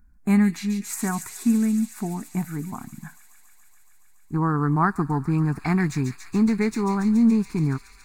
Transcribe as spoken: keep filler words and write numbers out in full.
Energy self-healing for everyone. You are a remarkable being of energy, individual and unique in your